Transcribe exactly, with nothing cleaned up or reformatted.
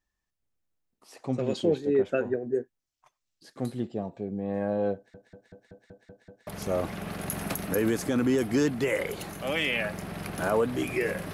C'est Ça va compliqué, je te changer cache ta vie pas. en bien. C'est compliqué un peu, mais euh, So, maybe it's gonna be a good day. Oh yeah. That would be good.